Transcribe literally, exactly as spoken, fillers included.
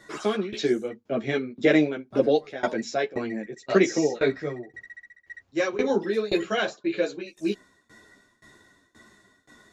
It's on YouTube of, of him getting the, the bolt cap and cycling it. It's pretty That's cool. So cool. Yeah, we were really impressed because we we